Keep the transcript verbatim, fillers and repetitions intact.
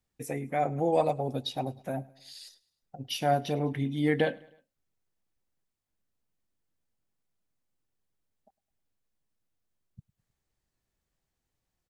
सही कहा, वो वाला बहुत अच्छा लगता है। अच्छा चलो ठीक है, ये डर।